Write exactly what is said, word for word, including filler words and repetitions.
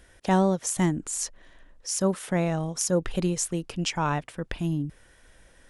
shell of sense, so frail, so piteously contrived for pain.